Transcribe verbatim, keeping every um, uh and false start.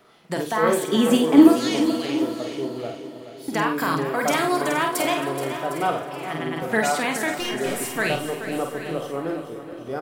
The fast, easy, and dot com or download their app today. First transfer fee is free.